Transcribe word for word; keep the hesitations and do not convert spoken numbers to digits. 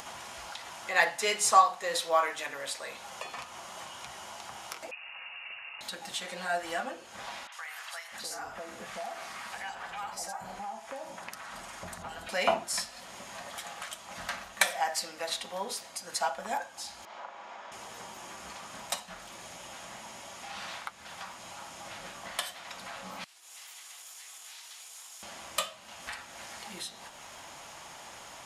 And I did salt this water generously. Took the chicken out of the oven. Ready to plate this up. I got the pasta on the plate. Gonna add some vegetables to the top of that.